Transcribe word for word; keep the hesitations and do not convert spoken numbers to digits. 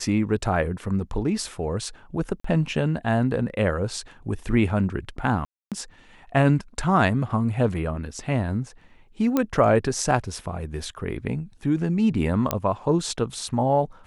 She retired from the police force with a pension and an heiress with three hundred pounds, and time hung heavy on his hands. He would try to satisfy this craving through the medium of a host of small